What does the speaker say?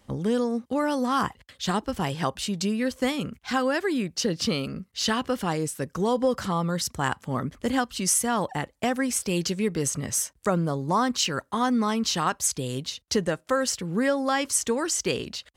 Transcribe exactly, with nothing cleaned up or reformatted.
A little or a lot, Shopify helps you do your thing, however you cha-ching. Shopify is the global commerce platform that helps you sell at every stage of your business. From the launch your online shop stage to the first real-life store stage,